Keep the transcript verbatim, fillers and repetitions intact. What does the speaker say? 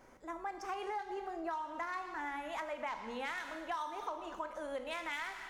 แล้วมันใช่เรื่องที่มึงยอมได้ไหมอะไรแบบนี้มึงยอมให้เขามีคนอื่นเนี่ยนะ